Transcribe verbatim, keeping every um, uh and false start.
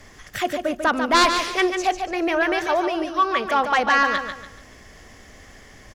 ใครจะไปจำได้งั้นเช็คในเมลได้ไหมคะว่ามีห้องไหนจองไปบ้างอะ